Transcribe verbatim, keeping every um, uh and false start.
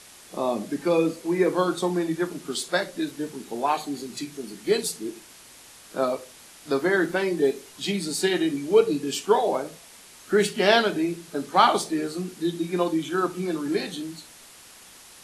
Uh, because we have heard so many different perspectives, different philosophies and teachings against it. Uh, the very thing that Jesus said that he wouldn't destroy, Christianity and Protestantism, you know, these European religions,